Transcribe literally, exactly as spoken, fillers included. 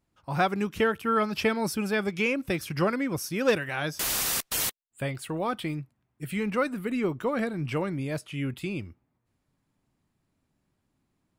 I'll have a new character on the channel as soon as I have the game. Thanks for joining me. We'll see you later, guys. Thanks for watching. If you enjoyed the video, go ahead and join the S G U team.